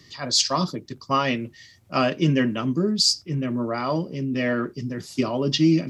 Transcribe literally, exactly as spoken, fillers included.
catastrophic decline uh, in their numbers, in their morale, in their in their theology.